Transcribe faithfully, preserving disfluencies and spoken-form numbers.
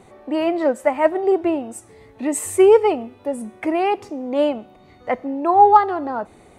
the angels, the heavenly beings, receiving this great name that no one on earth,